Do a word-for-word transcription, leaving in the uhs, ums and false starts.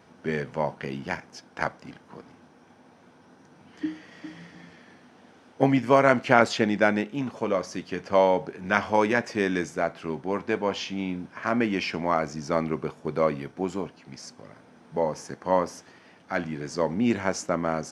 به واقعیت تبدیل کنیم. امیدوارم که از شنیدن این خلاصه کتاب نهایت لذت رو برده باشین. همه شما عزیزان رو به خدای بزرگ میسپارم. با سپاس، علیرضا میر هستم از